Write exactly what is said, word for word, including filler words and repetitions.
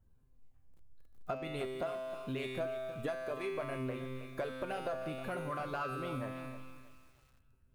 अभिनेता, लेखक ਜਾਂ ਕਵੀ ਬਣਨ ਲਈ ਕਲਪਨਾ ਦਾ ਤੀਖਣ ਹੋਣਾ ਲਾਜ਼ਮੀ ਹੈ।